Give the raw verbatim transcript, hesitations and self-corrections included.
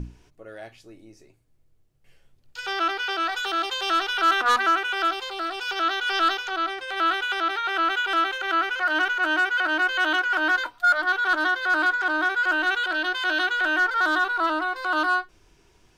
but are actually easy.